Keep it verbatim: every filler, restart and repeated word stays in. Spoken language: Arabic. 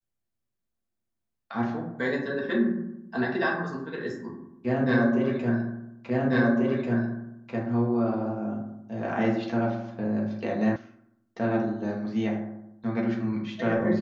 عارفه كائن التاني ده فيلم؟ انا اكيد عارفه بس مش فاكر اسمه. كان ده التاني مخرج كان كان ده التاني مخرج كان كان هو آه، عايز يشتغل في في الإعلام، يشتغل مذيع. هو ما كانوش م- يشتغل ايوه ايوه. مذيع.